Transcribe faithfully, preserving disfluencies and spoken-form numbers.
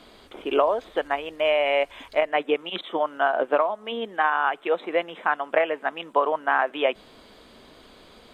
ψηλός, να, είναι, να γεμίσουν δρόμοι να, και όσοι δεν είχαν ομπρέλες να μην μπορούν να διακινηθούν.